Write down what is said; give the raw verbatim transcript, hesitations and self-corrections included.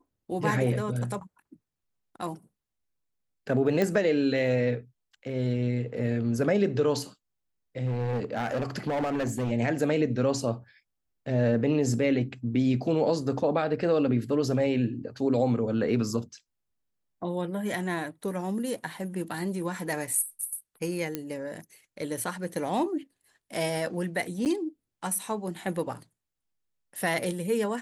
دي وبعد حقيقة كده فعلا. اطبق. اه. طب وبالنسبة لل آه، آه، زمايل الدراسة، آه، علاقتك معاهم عاملة ازاي؟ يعني هل زمايل الدراسة آه، بالنسبة لك بيكونوا أصدقاء بعد كده، ولا بيفضلوا زمايل طول العمر، ولا إيه بالظبط؟ اه والله انا طول عمري احب يبقى عندي واحده بس، هي اللي اللي صاحبه العمر. آه والباقيين اصحاب ونحب بعض. فاللي هي